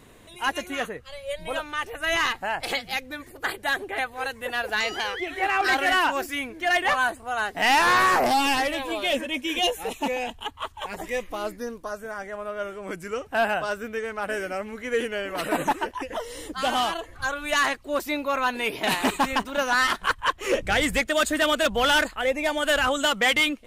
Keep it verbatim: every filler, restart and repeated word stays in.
আচ্ছা ঠিক আছে বলো মাঠে যায়া একদম কোথায় ডান খায় পরের দিন আর যায় না কেরা ওটা কেরা কোচিং কেরা এটা পলাশ পলাশ হ্যাঁ হ্যাঁ এটা কি কেস এটা কি কেস আজকে আজকে পাঁচ দিন পাঁচ দিন আগে মনে এরকম হয়েছিল পাঁচ দিন থেকে মাঠে যান আর মুখই দেখি নাই মাঠে আর আর ওই আহে কোচিং করবার নেই দূরে যা গাইস দেখতে পাচ্ছ যে আমাদের বোলার আর এদিকে আমাদের রাহুল দা ব্যাটিং